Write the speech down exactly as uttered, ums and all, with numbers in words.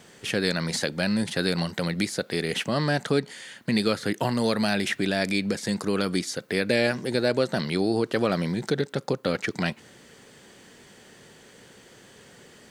És ezért nem hiszek bennük, és ezért mondtam, hogy visszatérés van, mert hogy mindig az, hogy anormális világ, így beszélünk róla, visszatér, de igazából az nem jó, hogyha valami működött, akkor tartsuk meg.